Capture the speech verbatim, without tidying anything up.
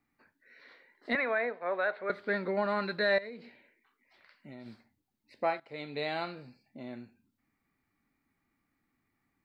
Anyway, well, that's what's been going on today. And Spike came down and